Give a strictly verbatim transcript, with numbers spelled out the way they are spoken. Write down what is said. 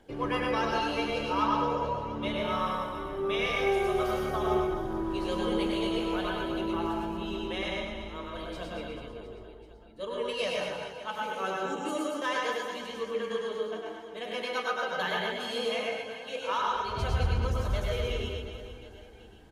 Important बात ये है कि आप मेरे मैं समझता हूँ कि जरूरी नहीं है कि हमारी के पास ही मैं परीक्षा दे दूँ, जरूरी नहीं है ऐसा, काफी दूर भी हो सकता है, दस बीस किलोमीटर दूर हो सकता है। मेरा कहने का मतलब डायरेक्टली ये है कि आप परीक्षा के दिन समय से